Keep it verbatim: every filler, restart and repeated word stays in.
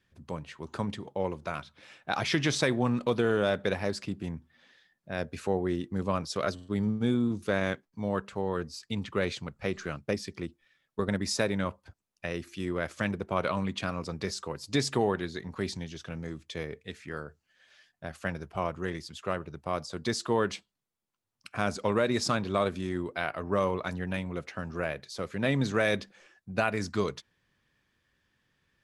bunch. We'll come to all of that. Uh, I should just say one other uh, bit of housekeeping uh, before we move on. So as we move uh, more towards integration with Patreon, basically, we're going to be setting up a few uh, friend of the pod only channels on Discord. So Discord is increasingly just going to move to, if you're a friend of the pod, really subscriber to the pod. So Discord has already assigned a lot of you uh, a role, and your name will have turned red. So if your name is red, that is good.